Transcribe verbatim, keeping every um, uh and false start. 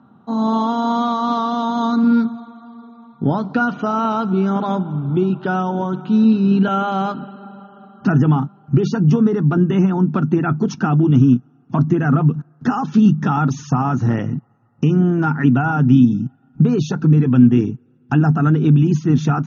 وكفى بربك वकीला। तर्जमा, बेशक जो मेरे बंदे हैं उन पर तेरा कुछ काबू नहीं और तेरा रब काफी कारसाज है। इन्ना इबादी, बेशक मेरे बंदे। अल्लाह ताला ने इब्लीस से इरशाद